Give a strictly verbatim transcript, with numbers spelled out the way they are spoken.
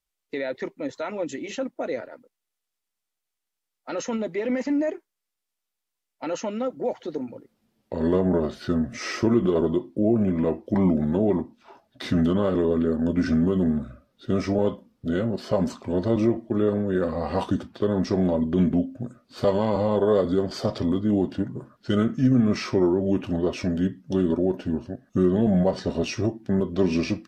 Tebe Türkmenistan önce iş alıp bar yaraby. Ana şonna bermesinler. Ana şonna goqtudyrum boly. Allah'ım razı sen şöyle de arada on yıllap kulluğuna olup kimden ayrı galyanı düşünmedin mi? Sen şu an ne ama Sanskrit'a tacık kulyan mı ya hakikatlerin çoğun aldın duk mu? Sağa ha radyan satılı diye otuyorlar. Senin iminle şolara götünü taşın deyip gıyır otuyorsun. Öyle ama maslahatçı yok bununla dırcışıp